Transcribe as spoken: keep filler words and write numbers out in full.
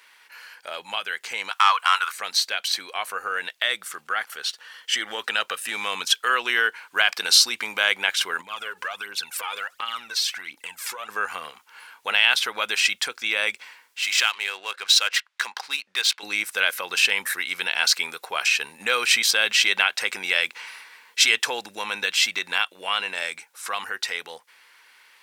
A mother came out onto the front steps to offer her an egg for breakfast. She had woken up a few moments earlier, wrapped in a sleeping bag next to her mother, brothers, and father on the street in front of her home. When I asked her whether she took the egg, she shot me a look of such complete disbelief that I felt ashamed for even asking the question. No, she said, she had not taken the egg. She had told the woman that she did not want an egg from her table.